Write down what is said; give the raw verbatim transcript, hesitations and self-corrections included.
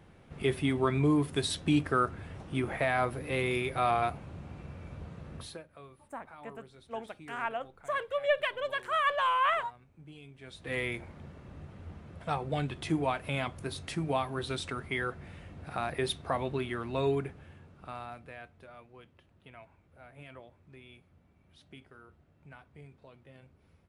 If you remove the speaker, you have a uh, set of power resistors here that will kind of, um, being just a uh, one to two watt amp. This two watt resistor here uh, is probably your load uh, that uh, would, you know, uh, handle the speaker not being plugged in.